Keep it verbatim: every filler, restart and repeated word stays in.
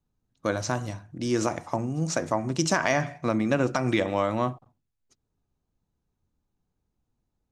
gọi là sao nhỉ, đi giải phóng giải phóng mấy cái trại á là mình đã được tăng điểm rồi đúng không?